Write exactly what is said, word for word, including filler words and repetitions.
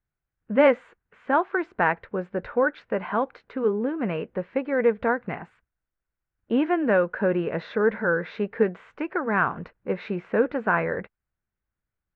This self-respect was the torch that helped to illuminate the figurative darkness. Even though Cody assured her she could stick around if she so desired,